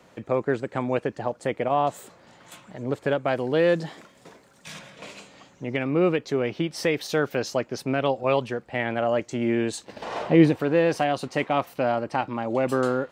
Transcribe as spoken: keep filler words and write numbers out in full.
pokers that come with it to help take it off, and lift it up by the lid. And you're going to move it to a heat-safe surface like this metal oil drip pan that I like to use. I use it for this. I also take off the, the top of my Weber